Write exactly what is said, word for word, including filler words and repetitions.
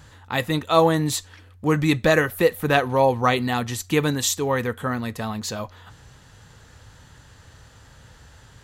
I think Owens would be a better fit for that role right now, just given the story they're currently telling. So